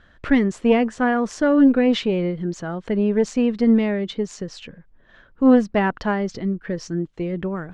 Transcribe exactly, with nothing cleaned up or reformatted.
Prince the exile so ingratiated himself that he received in marriage his sister, who was baptized and christened Theodora.